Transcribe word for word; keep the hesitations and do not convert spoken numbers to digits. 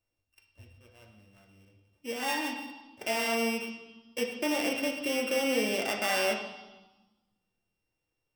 Thanks for having me, Maggie. Yeah, and it's been an interesting journey, Elias.